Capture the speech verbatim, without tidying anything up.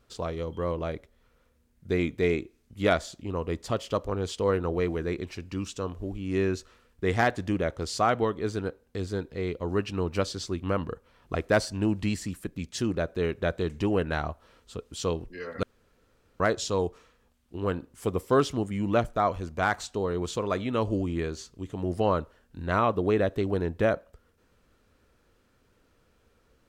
It's like, yo, bro, like they, they, yes, you know, they touched up on his story in a way where they introduced him, who he is. They had to do that because Cyborg isn't a, isn't a original Justice League member. Like that's new D C fifty-two that they're that they're doing now. So so yeah. right. So when for the first movie you left out his backstory, it was sort of like, you know who he is. We can move on. Now the way that they went in depth,